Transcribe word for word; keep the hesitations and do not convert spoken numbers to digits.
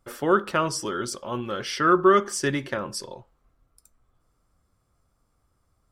Four councillors on the Sherbrooke City Council.